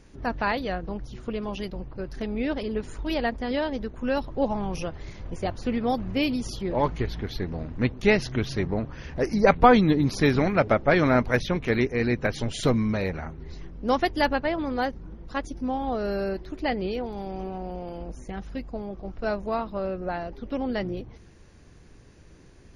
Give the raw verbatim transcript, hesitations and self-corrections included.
papaye, donc il faut les manger donc très mûrs, et le fruit à l'intérieur est de couleur orange. Et c'est absolument délicieux. Oh, qu'est-ce que c'est bon! Mais qu'est-ce que c'est bon! Il n'y a pas une, une saison de la papaye, on a l'impression qu'elle est, elle est à son sommet là. Non, en fait, la papaye, on en a pratiquement euh, toute l'année. On... C'est un fruit qu'on qu'on peut avoir euh, bah, tout au long de l'année.